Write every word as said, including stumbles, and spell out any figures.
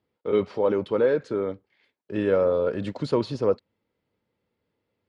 euh, pour aller aux toilettes. euh, et, euh, et du coup, ça aussi, ça va